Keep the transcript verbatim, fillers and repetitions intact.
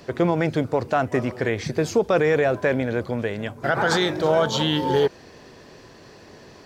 Perché è un momento importante di crescita. Il suo parere al termine del convegno? Rappresento oggi le